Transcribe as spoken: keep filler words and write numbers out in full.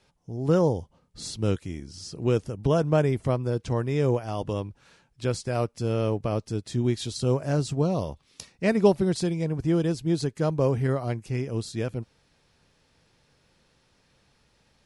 Lil Smokies with Blood Money from the Tornillo album, just out uh, about uh, two weeks or so as well. Andy Goldfinger sitting in with you. It is Music Gumbo here on K O C F. And